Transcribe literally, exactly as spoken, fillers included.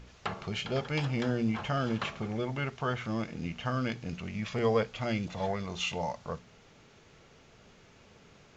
push it up in here and you turn it. You put a little bit of pressure on it and you turn it until you feel that tang fall into the slot right.